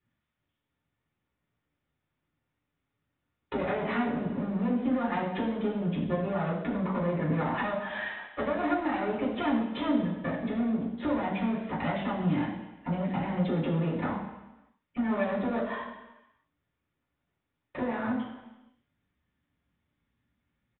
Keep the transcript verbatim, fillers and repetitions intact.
对，而且他里面几乎还中间给你几个料，重口味的料，还有我在那还买了一个酱酱的粉，就是你做完之后撒在上面，把那个撒上面就有这个味道。现在我这个，对啊。